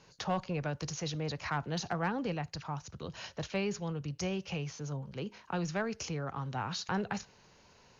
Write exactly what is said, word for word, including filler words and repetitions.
talking about the decision made at Cabinet around the elective hospital that phase one would be day cases only. I was very clear on that. And I